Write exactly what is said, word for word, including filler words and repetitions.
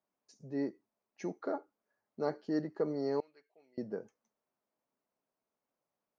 de tchuca naquele caminhão de comida.